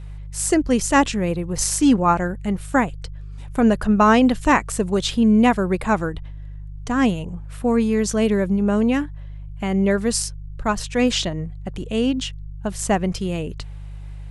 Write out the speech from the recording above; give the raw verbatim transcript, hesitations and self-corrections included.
simply saturated with seawater and fright, from the combined effects of which he never recovered, dying four years later of pneumonia and nervous prostration at the age of seventy-eight.